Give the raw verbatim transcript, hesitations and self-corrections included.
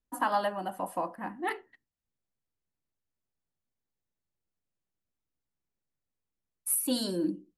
sala levando a fofoca. Sim.